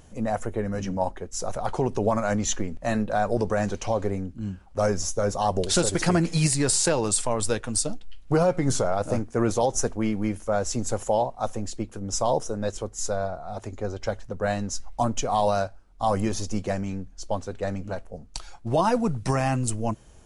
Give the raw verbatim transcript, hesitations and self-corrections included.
in Africa and emerging markets. I, th- I call it the one and only screen, and uh, all the brands are targeting mm. those those eyeballs. So it's so become speak. an easier sell as far as they're concerned? We're hoping so. I think oh. the results that we, we've uh, seen so far, I think, speak for themselves, and that's what's, uh, I think, has attracted the brands onto our, our U S S D gaming, sponsored gaming platform. Why would brands want